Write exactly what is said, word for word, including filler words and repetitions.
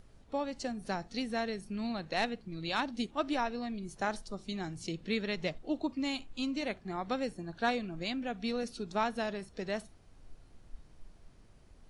povećan za tri zarez nula devet milijardi, objavilo je Ministarstvo finansija i privrede. Ukupne indirektne obaveze na kraju novembra bile su dva zarez pedeset